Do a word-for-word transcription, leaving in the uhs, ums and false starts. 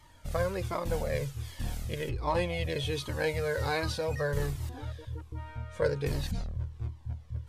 Finally found a way. You, all you need is just a regular I S O burner for the disc.